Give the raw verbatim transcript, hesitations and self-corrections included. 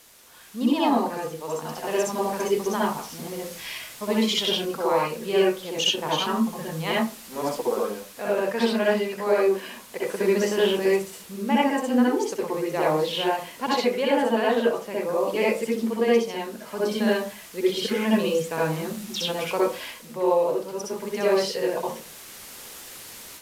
nie miałam okazji poznać, a teraz mam okazję poznawać. Nie? Więc powiem Ci szczerze, Mikołaj, wielkie przepraszam ode mnie. No spokojnie. W każdym razie, Mikołaju, tak sobie myślę, że to jest mega cenne miejsce, co powiedziałeś, że patrz, jak wiele zależy od tego, jak, z jakim podejściem chodzimy w jakieś różne miejsca, nie? Że na przykład, bo to, co powiedziałeś o